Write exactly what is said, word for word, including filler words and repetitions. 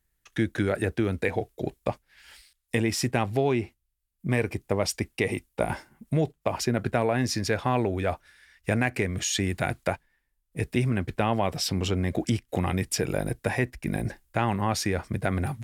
kykyä ja työn tehokkuutta. Eli sitä voi merkittävästi kehittää, mutta siinä pitää olla ensin se halu ja, ja näkemys siitä, että, että ihminen pitää avata semmoisen niin kuin ikkunan itselleen, että hetkinen, tämä on asia, mitä minä